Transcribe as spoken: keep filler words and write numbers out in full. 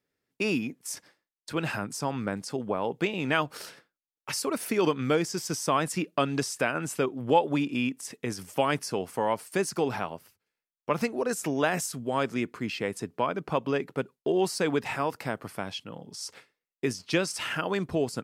eat to enhance our mental well-being. Now, I sort of feel that most of society understands that what we eat is vital for our physical health. But I think what is less widely appreciated by the public, but also with healthcare professionals, is just how important